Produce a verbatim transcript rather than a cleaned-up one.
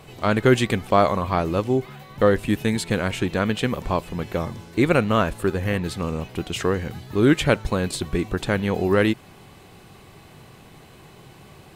Ayanokoji can fight on a high level. Very few things can actually damage him apart from a gun. Even a knife through the hand is not enough to destroy him. Lelouch had plans to beat Britannia already.